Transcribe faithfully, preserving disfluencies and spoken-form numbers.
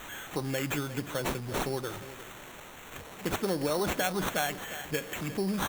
for major depressive disorder. It's been a well-established fact that people who